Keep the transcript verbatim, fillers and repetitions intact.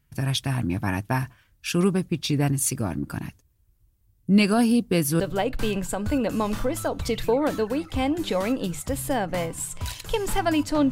دارش در می آورد و شروع به پیچیدن سیگار می کند. نگاهی به زود of Lake being something that Mom Chris opted for at the weekend during Easter service. Kim's heavily torn